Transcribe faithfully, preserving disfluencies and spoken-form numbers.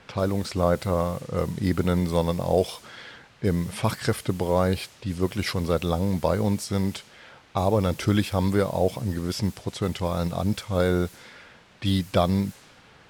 Abteilungsleiter-Ebenen, sondern auch im Fachkräftebereich, die wirklich schon seit langem bei uns sind. Aber natürlich haben wir auch einen gewissen prozentualen Anteil, die dann